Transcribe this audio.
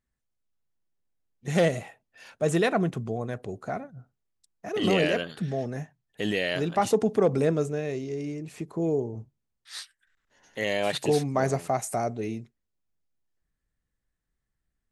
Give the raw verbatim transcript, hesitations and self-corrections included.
É. Mas ele era muito bom, né, pô? O cara. Era Ele não, ele é era. muito bom, né? Ele Mas é. ele passou por problemas, né? E aí ele ficou. É, eu acho que ele Ficou mais ficou. afastado aí.